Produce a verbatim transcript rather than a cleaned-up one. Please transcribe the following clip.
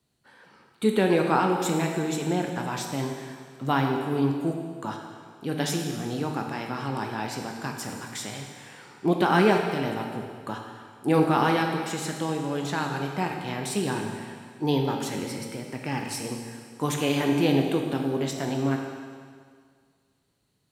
Tytön, joka aluksi näkyisi merta vasten vain kuin kukka, jota silmäni joka päivä halajaisivat katsellakseen, mutta ajatteleva kukka, jonka ajatuksissa toivoin saavani tärkeän sijan, niin lapsellisesti, että kärsin, koska ei hän tiennyt tuttavuudestani mat...